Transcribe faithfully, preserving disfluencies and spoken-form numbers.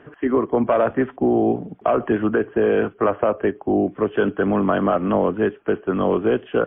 Sigur, comparativ cu alte județe plasate cu procente mult mai mari, nouăzeci, peste nouăzeci,